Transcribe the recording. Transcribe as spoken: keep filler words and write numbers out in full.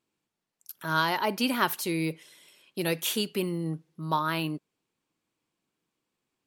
uh, I did have to, you know, keep in mind